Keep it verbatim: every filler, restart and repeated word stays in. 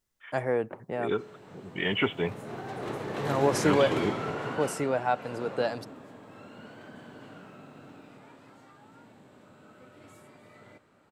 I heard, yeah. Yep, it'd be interesting. You know, we'll see Absolutely. what we'll see what happens with the M C U.